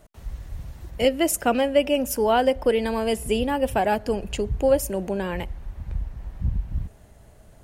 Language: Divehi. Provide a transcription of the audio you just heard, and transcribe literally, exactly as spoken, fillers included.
އެއްވެސް ކަމެއްވެގެން ސުވާލެއް ކުރި ނަމަވެސް ޒީނާގެ ފަރާތުން ޗުއްޕުވެސް ނުބުނާނެ